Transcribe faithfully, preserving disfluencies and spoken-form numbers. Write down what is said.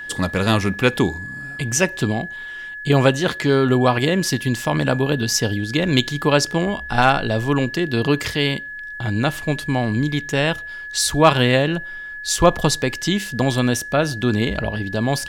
Ce qu'on appellerait un jeu de plateau. Exactement. Et on va dire que le wargame, c'est une forme élaborée de serious game, mais qui correspond à la volonté de recréer un affrontement militaire, soit réel, soit prospectif, dans un espace donné. Alors évidemment,